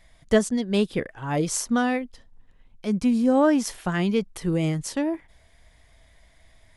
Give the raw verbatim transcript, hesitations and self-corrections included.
Doesn't it make your eyes smart? And do you always find it to answer?